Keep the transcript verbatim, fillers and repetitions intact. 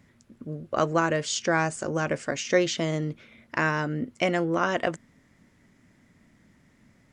a lot of stress, a lot of frustration, um, and a lot of